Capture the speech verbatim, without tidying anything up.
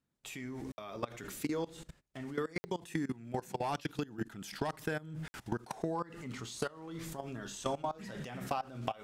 to uh, electric fields, and we were able to morphologically reconstruct them, record intracellularly from their somas, identify them by